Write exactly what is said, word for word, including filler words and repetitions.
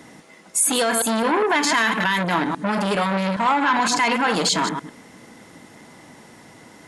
سیاسیون و شهروندان، مدیرعامل‌ها و مشتری‌هایشان